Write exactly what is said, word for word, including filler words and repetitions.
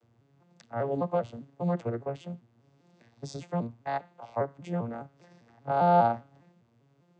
All right, one more question. One more Twitter question. This is from at Harp Jonah. Uh,